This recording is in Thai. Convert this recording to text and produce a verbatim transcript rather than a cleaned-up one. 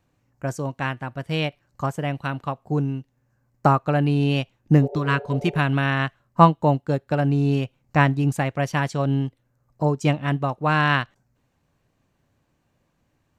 กระทรวงการต่างประเทศขอแสดงความขอบคุณต่อกรณีหนึ่งตุลาคมที่ผ่านมาฮ่องกงเกิดกรณีการยิงใส่ประชาชนโอเจียงอันบอกว่า